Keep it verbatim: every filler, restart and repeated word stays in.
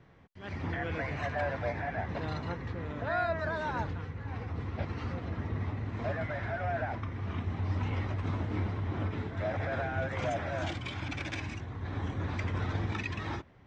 Terserah,